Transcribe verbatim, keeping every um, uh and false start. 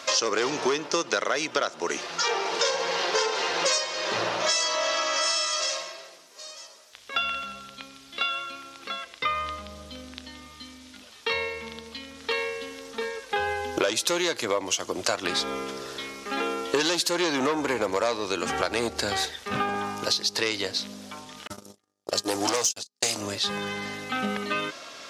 Sobre un cuento de Ray Bradbury. La historia que vamos a contarles es la historia de un hombre enamorado de los planetas, las estrellas, las nebulosas tenues